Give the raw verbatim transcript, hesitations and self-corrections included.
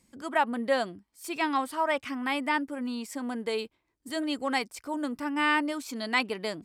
गोब्राब मोनदों, सिगाङाव सावरायखांनाय दानफोरनि सोमोन्दै जोंनि गनायथिखौ नोंथाङा नेवसिनो नागिरदों।